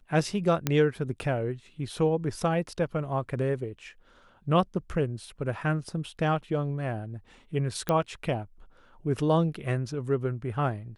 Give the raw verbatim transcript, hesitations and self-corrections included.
As he got nearer to the carriage, he saw beside Stepan Arkadyevitch not the prince, but a handsome, stout young man in a Scotch cap, with long ends of ribbon behind.